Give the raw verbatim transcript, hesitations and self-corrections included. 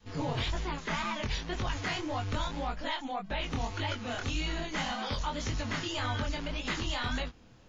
Let's have fatter. That's why I say more, bump more, clap more, bass more, flavor. You know all the shit that we on when the minute hit me on.